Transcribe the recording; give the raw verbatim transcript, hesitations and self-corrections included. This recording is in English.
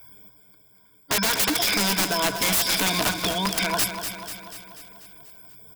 I want to hear about this from a broadcast.